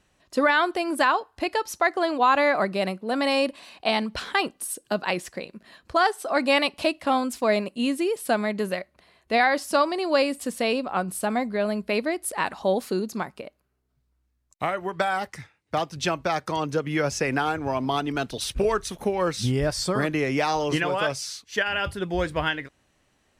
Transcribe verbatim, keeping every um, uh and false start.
To round things out, pick up sparkling water, organic lemonade, and pints of ice cream, plus organic cake cones for an easy summer dessert. There are so many ways to save on summer grilling favorites at Whole Foods Market. All right, we're back. About to jump back on W S A nine. We're on Monumental Sports, of course. Yes, sir. Randy Ayala is with what? us. Shout out to the boys behind the